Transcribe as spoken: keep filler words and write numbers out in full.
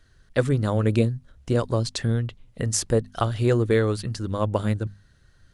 Every now and again, the outlaws turned and sped a hail of arrows into the mob behind them.